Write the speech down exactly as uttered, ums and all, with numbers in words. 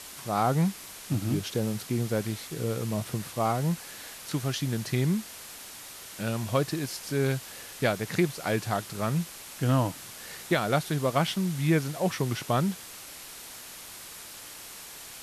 Fragen. Mhm. Wir stellen uns gegenseitig äh, immer fünf Fragen zu verschiedenen Themen. Ähm, heute ist äh, ja, der Krebsalltag dran. Genau. Ja, lasst euch überraschen. Wir sind auch schon gespannt.